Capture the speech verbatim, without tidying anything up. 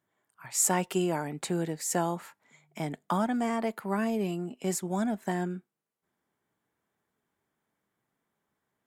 our psyche, our intuitive self, and automatic writing is one of them.